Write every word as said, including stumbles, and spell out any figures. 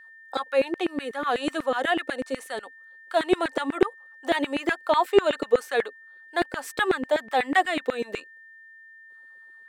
ఆ పెయింటింగ్ మీద ఐదు వారాలు పనిచేశాను, కానీ మా తమ్ముడు దాని మీద కాఫీ ఒలకబోసాడు. నా కష్టమంతా దండగ అయిపోయింది.